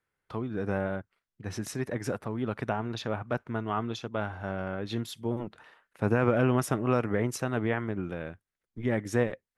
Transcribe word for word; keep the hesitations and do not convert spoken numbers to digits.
طويل ده ده ده سلسلة أجزاء طويلة كده، عاملة شبه باتمان وعاملة شبه آه، جيمس بوند. فده بقاله مثلا قول أربعين سنة بيعمل آه، بيه أجزاء.